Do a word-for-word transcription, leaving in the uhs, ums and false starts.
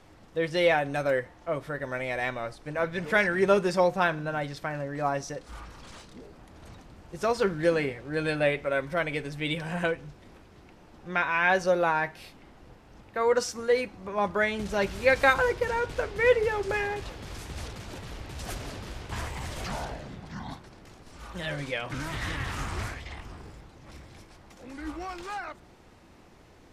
There's a uh, another. Oh frick! I'm running out of ammo. It's been I've been trying to reload this whole time, and then I just finally realized it. It's also really, really late, but I'm trying to get this video out. My eyes are like, go to sleep, but my brain's like, you gotta get out the video, man. There we go. Only one left.